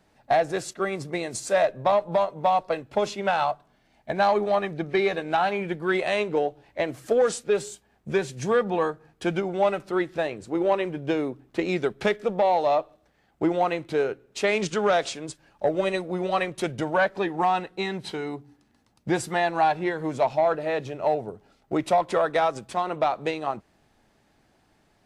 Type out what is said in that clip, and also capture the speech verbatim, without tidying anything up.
as this screen's being set. Bump, bump, bump, and push him out. And now we want him to be at a ninety degree angle and force this, this dribbler to do one of three things. We want him to do, to either pick the ball up, we want him to change directions, or when we want him to directly run into this man right here who's a hard hedge and over. We talk to our guys a ton about being on